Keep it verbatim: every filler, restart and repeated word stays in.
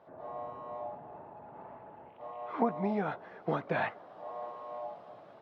Would Mia want that?